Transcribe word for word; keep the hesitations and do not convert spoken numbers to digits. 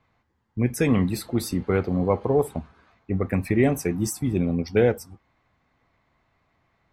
Мы ценим дискуссии по этому вопросу, ибо Конференция действительно нуждается в